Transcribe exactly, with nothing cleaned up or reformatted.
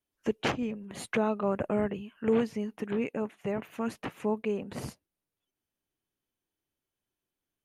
The team struggled early, losing three of their first four games.